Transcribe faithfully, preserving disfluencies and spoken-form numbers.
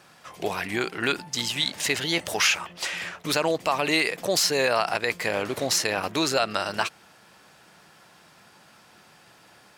aura lieu le dix-huit février prochain. Nous allons parler concert avec le concert d'Ozam Narcotique.